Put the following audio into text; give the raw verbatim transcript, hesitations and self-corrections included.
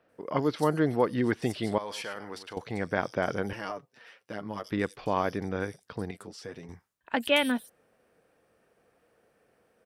I was wondering what you were thinking while Sharon was talking about that and how that might be applied in the clinical setting. Again, I